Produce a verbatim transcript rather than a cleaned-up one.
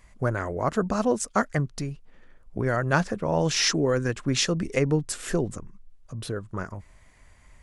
When our water bottles are empty, we are not at all sure that we shall be able to fill them, observed Mao.